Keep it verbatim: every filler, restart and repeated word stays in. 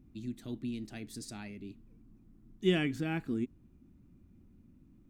utopian type society. Yeah, exactly.